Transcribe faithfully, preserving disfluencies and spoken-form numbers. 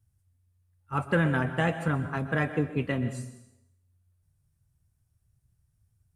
After an attack from hyperactive kittens.